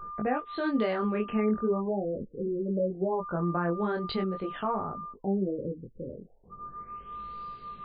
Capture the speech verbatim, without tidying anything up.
About sundown we came to a ranch, and we were made welcome by one Timothy Hobbs, owner of the place.